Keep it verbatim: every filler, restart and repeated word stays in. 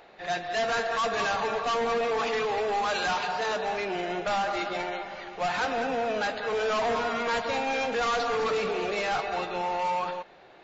كذبت قبلهم قوم نوح والأحزاب من بعدهم وهمت كل أمة برسولهم ليأخذوه